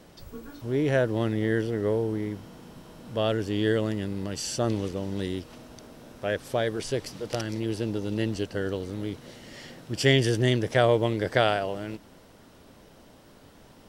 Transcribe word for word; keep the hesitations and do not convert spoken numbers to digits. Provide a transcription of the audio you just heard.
We had one years ago. We bought as a yearling, and my son was only five, five or six at the time, and he was into the Ninja Turtles, and we, we changed his name to Cowabunga Kyle. And